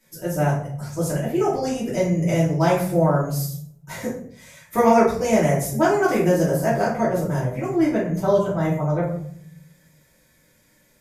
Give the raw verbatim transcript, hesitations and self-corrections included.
As a, listen, if you don't believe in, in life forms from other planets, whether or not they visit us, that, that part doesn't matter. If you don't believe in intelligent life on other